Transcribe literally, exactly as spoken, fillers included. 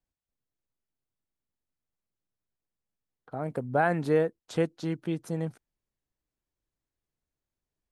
Kanka bence ChatGPT'nin